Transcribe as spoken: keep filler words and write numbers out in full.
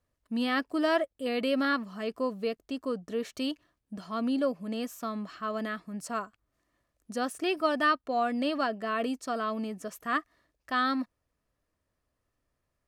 macular oedema भएको व्यक्तिको दृष्टि धमिलो हुने सम्भावना हुन्छ, जसले गर्दा पढ्ने वा गाडी चलाउने जस्ता काम